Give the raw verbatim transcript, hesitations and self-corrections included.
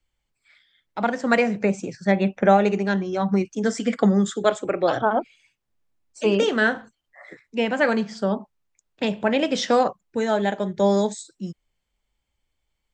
Aparte son varias especies, o sea que es probable que tengan idiomas muy distintos, sí que es como un súper, súper poder. Ajá, El sí. tema que me pasa con eso es ponerle que yo puedo hablar con todos y